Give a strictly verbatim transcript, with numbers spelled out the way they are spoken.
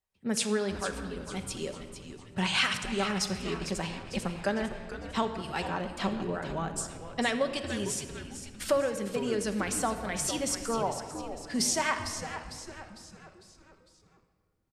And that's really hard for me to admit to you. But I have to be honest with you because I, if I'm gonna help you, I gotta tell you where I was. And I look at these photos and videos of myself and I see this girl who sat